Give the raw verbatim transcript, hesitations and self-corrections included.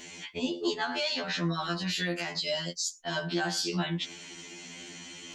哎，你那边有什么就是感觉呃比较喜欢吃？